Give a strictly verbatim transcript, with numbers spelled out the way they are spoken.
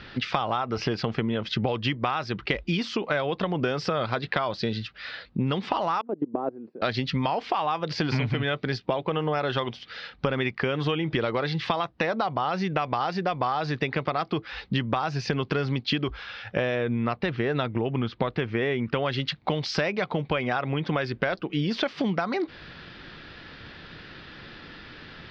de falar da seleção feminina de futebol de base, porque isso é outra mudança radical, assim, a gente não falava de base, a gente mal falava de seleção uhum. feminina principal quando não era Jogos Pan-Americanos ou Olimpíada. Agora a gente fala até da base, da base, da base, tem campeonato de base sendo transmitido é, na T V, na Globo, no Sport T V, então a gente consegue acompanhar muito mais de perto, e isso é fundamental.